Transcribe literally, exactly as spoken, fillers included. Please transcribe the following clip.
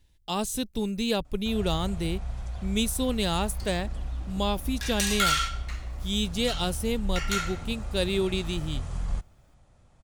अस तुं'दी अपनी उड़ान दे मिस होने आस्तै माफी चाह्न्ने आं की जे असें मती बुकिंग करी ओड़ी दी ही।